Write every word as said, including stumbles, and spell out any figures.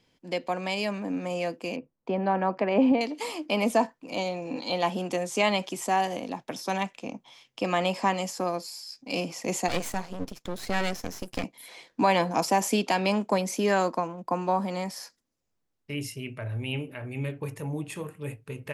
de por medio, me medio que tiendo a no creer en esas en en las intenciones quizá de las personas que que manejan esos es esa esas instituciones, así que, bueno, o sea, sí, también coincido con con vos en eso. Sí, sí, para mí, a mí me cuesta mucho respetar